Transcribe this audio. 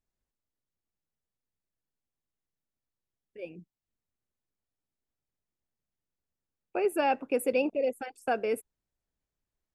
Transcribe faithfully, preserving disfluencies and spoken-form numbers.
Sim. Pois é, porque seria interessante saber.